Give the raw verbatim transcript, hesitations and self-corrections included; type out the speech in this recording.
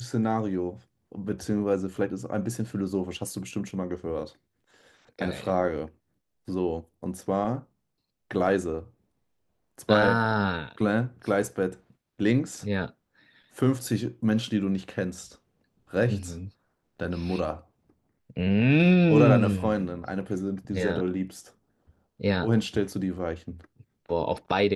Szenario, beziehungsweise vielleicht ist es ein bisschen philosophisch, hast du bestimmt schon mal gehört. Eine Geil. Frage. So, und zwar Gleise. Zwei Ah, Gle Gleisbett links, ja. fünfzig Menschen, die du nicht kennst. Rechts, Mhm. deine Mutter. Oder deine Mm, Freundin, eine Person, die du sehr doll ja, liebst. ja. Wohin stellst du die Weichen? Boah, auf beide